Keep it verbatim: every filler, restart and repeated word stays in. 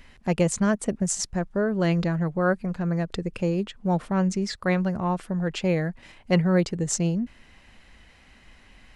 "I guess not," said Missus Pepper, laying down her work and coming up to the cage, while Phronsie, scrambling off from her chair, and hurried to the scene.